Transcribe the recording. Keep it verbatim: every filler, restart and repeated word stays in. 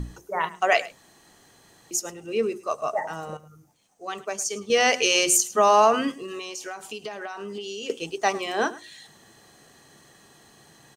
Yeah. All right. This one dulu. We've got about yeah. um, one question here is from Miz Rafidah Ramli. Okay, dia tanya,